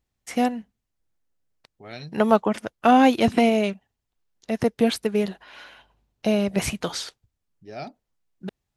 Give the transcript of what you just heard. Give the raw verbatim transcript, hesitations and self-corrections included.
Acción, ¿Cuál? no me acuerdo. Ay, es de, es de Pierce DeVille. Eh, besitos. ¿Ya?